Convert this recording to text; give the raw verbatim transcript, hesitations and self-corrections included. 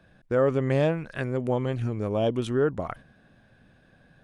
There are the man and the woman whom the lad was reared by.